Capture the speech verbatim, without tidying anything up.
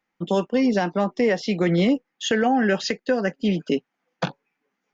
Entreprises implantées à Cigogné selon leur secteur d'activité.